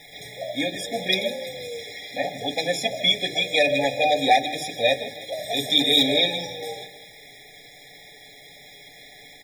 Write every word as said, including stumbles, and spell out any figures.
E eu descobri, né, botando esse pico aqui, que era de uma cama de ar de bicicleta, eu tirei ele,